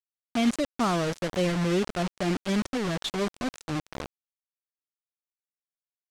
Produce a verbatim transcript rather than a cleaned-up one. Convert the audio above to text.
Hence it follows that they are moved by some intellectual substance.